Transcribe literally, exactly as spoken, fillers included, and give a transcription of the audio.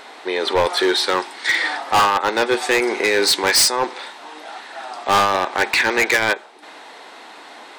me as well too. So uh, another thing is my sump. Uh, I kind of got